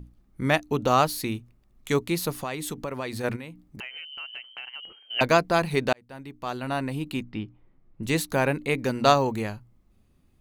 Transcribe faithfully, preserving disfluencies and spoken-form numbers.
ਮੈਂ ਉਦਾਸ ਸੀ ਕਿਉਂਕਿ ਸਫ਼ਾਈ ਸੁਪਰਵਾਈਜ਼ਰ ਨੇ ਲਗਾਤਾਰ ਹਦਾਇਤਾਂ ਦੀ ਪਾਲਣਾ ਨਹੀਂ ਕੀਤੀ ਜਿਸ ਕਾਰਨ ਇਹ ਗੰਦਾ ਹੋ ਗਿਆ।